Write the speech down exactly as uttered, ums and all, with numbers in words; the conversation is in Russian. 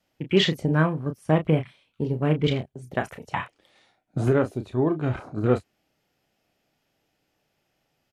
и пишите нам в WhatsApp или Viber. Здравствуйте. Здравствуйте, Ольга. Здравствуйте.